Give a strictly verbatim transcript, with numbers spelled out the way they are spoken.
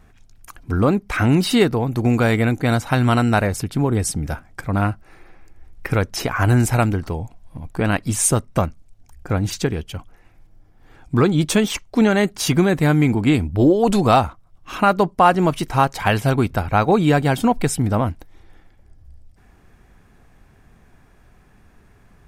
물론 당시에도 누군가에게는 꽤나 살만한 나라였을지 모르겠습니다. 그러나 그렇지 않은 사람들도 꽤나 있었던 그런 시절이었죠. 물론 이천십구 년에 지금의 대한민국이 모두가 하나도 빠짐없이 다 잘 살고 있다라고 이야기할 수는 없겠습니다만